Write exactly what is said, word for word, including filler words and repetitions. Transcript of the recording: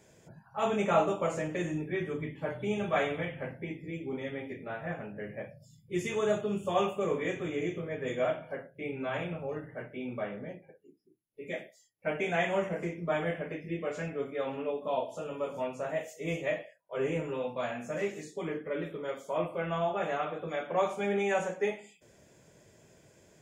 अब निकाल दो परसेंटेज इंक्रीज, जो कि थर्टीन बाई में थर्टी थ्री गुने में कितना है, हंड्रेड है। इसी को जब तुम सॉल्व करोगे तो यही तुम्हें देगा thirty nine whole thirteen by में थर्टी थ्री। ठीक है, thirty nine whole thirty by में थर्टी थ्री परसेंट, जो कि हम लोगों का ऑप्शन नंबर कौन सा है, ए है, और यही हम लोगों का आंसर है। इसको लिटरली तुम्हें सॉल्व करना होगा, यहाँ पे तुम अप्रॉक्स में भी नहीं जा सकते,